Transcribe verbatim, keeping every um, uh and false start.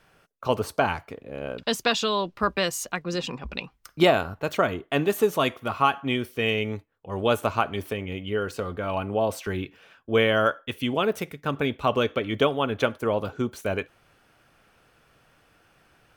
called a SPAC. Uh, a special purpose acquisition company. Yeah, that's right. And this is like the hot new thing, or was the hot new thing a year or so ago on Wall Street, where if you want to take a company public, but you don't want to jump through all the hoops that it